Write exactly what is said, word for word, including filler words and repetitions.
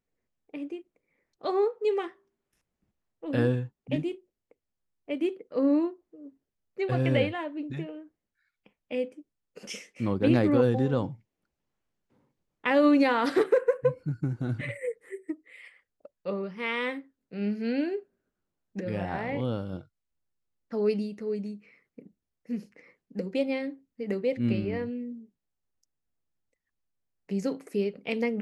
Edit. Ừ, nhưng mà ừ, Ê, đít. edit, edit. Ừ, nhưng mà cái đấy Ê, là bình đít. thường. Edit. Ngồi cả Edit ngày có edit roll. không? À ừ nhờ. Ừ ha. Ừ hứ. Được rồi Gạo đấy. quá à. Thôi đi, thôi đi. Đố biết nhá. Thì đố biết cái Ừ. um, ví dụ phía em đang